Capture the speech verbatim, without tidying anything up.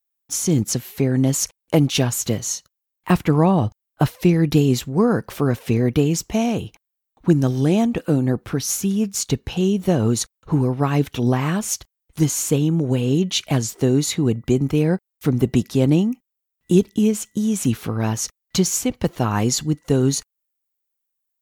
sense of fairness and justice. After all, a fair day's work for a fair day's pay. When the landowner proceeds to pay those who arrived last the same wage as those who had been there from the beginning, it is easy for us to sympathize with those